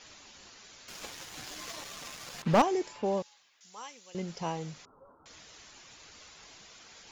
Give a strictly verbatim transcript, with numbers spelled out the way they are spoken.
Ballet for My Valentine